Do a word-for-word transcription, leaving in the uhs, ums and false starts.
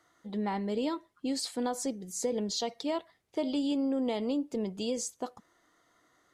Muḥemmed Meɛmeri, Yusef Nasib d Salem Cakir, talliyin n unnerni n tmedyazt taqbaylit.